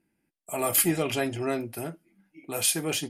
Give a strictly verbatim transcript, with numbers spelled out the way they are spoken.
A la fi dels anys noranta, les seves